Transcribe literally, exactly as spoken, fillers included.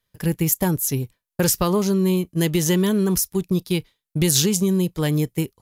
закрытой станции, расположенной на безымянном спутнике безжизненной планеты